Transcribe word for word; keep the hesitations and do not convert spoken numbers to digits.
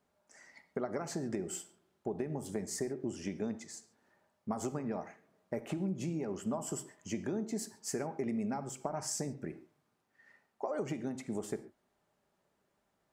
Pela graça de Deus, podemos vencer os gigantes, mas o melhor é que um dia os nossos gigantes serão eliminados para sempre. Qual é o gigante que você